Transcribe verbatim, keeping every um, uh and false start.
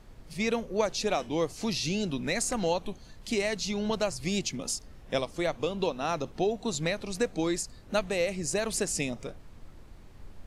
viram o atirador fugindo nessa moto que é de uma das vítimas. Ela foi abandonada poucos metros depois na B R zero sessenta.